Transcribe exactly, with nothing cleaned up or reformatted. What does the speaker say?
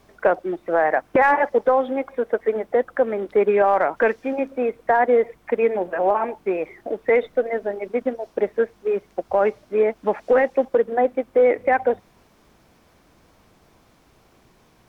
атмосфера. Тя е художник с афинитет към интериора. Картините и стари скринове, лампи, усещане за невидимо присъствие и спокойствие, в което предметите сякаш